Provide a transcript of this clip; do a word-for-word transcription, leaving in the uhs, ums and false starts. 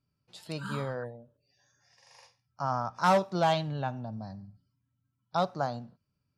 Figure, uh, outline lang naman. Outline.